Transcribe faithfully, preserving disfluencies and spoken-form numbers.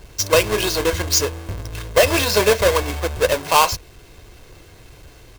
Languages are different. Languages are different when you put the emphasis